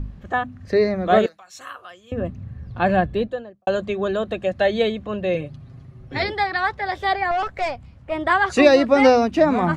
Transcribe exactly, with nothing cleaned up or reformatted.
¿Está? Sí, me acuerdo. Pasaba allí, güey. Al ratito en el palo tigüelote que está allí, allí donde... Ahí donde grabaste la serie vos que, que andabas sí, con... Sí, allí donde Don Chema.